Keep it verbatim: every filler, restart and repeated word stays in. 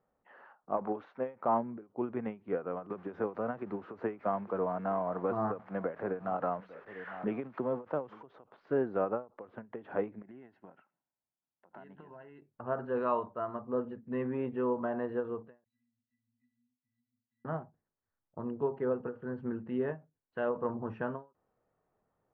अब उसने काम बिल्कुल भी नहीं किया था, मतलब जैसे होता है ना कि दूसरों से ही काम करवाना और बस हाँ अपने बैठे रहना आराम से। लेकिन तुम्हें पता है उसको सबसे ज्यादा परसेंटेज हाइक मिली है इस बार, पता ये नहीं तो कैसे। भाई हर जगह होता है, मतलब जितने भी जो मैनेजर्स होते हैं ना, उनको केवल प्रेफरेंस मिलती है, चाहे वो प्रमोशन हो